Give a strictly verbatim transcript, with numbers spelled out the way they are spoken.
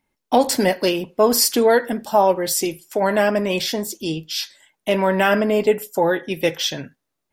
Ultimately, both Stewart and Paul received four nominations each and were nominated for eviction.